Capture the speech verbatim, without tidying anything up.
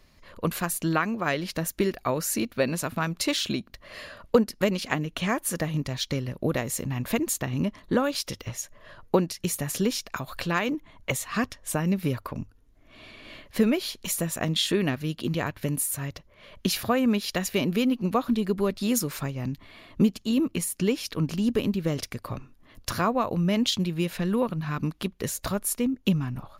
und fast langweilig das Bild aussieht, wenn es auf meinem Tisch liegt. Und wenn ich eine Kerze dahinter stelle oder es in ein Fenster hänge, leuchtet es. Und ist das Licht auch klein, es hat seine Wirkung. Für mich ist das ein schöner Weg in die Adventszeit. Ich freue mich, dass wir in wenigen Wochen die Geburt Jesu feiern. Mit ihm ist Licht und Liebe in die Welt gekommen. Trauer um Menschen, die wir verloren haben, gibt es trotzdem immer noch.